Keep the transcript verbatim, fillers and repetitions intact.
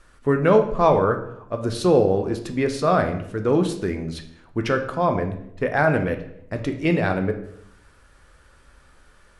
For no power of the soul is to be assigned for those things which are common to animate and to inanimate